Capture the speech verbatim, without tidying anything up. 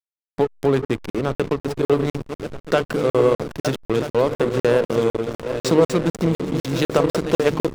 po, politiky, na té politické úrovni, tak uh, jsi politolog, takže uh, souhlasil bych s tím, že tam se to jako